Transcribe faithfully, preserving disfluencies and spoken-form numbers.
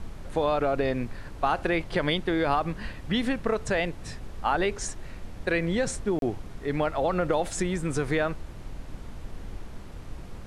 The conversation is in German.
vor den Patrick am Interview haben. Wie viel Prozent, Alex, trainierst du immer On- und Off-Season, sofern